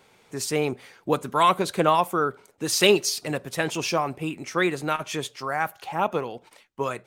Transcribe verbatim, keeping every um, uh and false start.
the same. What the Broncos can offer the Saints in a potential Sean Payton trade is not just draft capital, but